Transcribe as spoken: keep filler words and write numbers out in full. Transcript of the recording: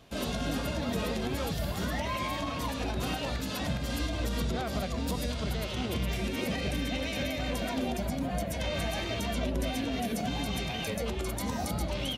Ya, para que toquen por acá.